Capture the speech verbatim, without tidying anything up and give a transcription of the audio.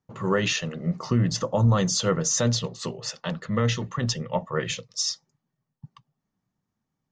Operation includes the online service SentinelSource and commercial printing operations.